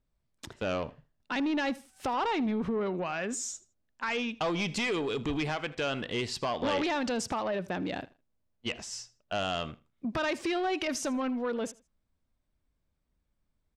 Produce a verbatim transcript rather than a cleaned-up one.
So. I mean, I thought I knew who it was. I. Oh, you do, but we haven't done a spotlight. Well, we haven't done a spotlight of them yet. Yes. Um. But I feel like if someone were listening.